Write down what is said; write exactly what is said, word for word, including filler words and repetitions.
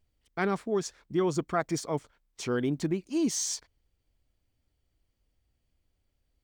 And of course, there was the practice of turning to the east.